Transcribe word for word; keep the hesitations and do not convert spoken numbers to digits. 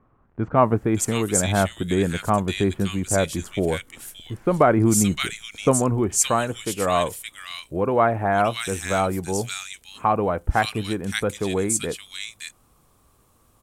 This conversation we're going to have today and the conversations we've had before is somebody who needs it. Someone who is trying to figure out, what do I have that's valuable? How do I package it in such a way that